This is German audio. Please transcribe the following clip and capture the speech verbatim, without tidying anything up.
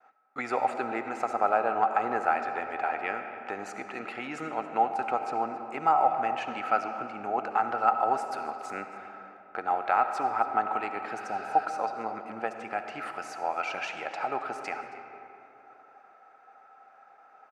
Wie so oft im Leben ist das aber leider nur eine Seite der Medaille, denn es gibt in Krisen und Notsituationen immer auch Menschen, die versuchen, die Not anderer auszunutzen. Genau dazu hat mein Kollege Christian Fuchs aus unserem Investigativressort recherchiert. Hallo Christian.